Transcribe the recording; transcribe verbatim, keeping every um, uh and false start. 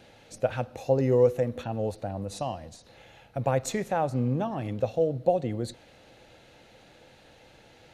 that had polyurethane panels down the sides. And by two thousand nine, the whole body was